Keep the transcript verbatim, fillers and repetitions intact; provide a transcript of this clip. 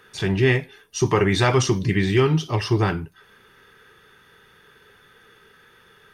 L'estranger supervisava subdivisions al Sudan.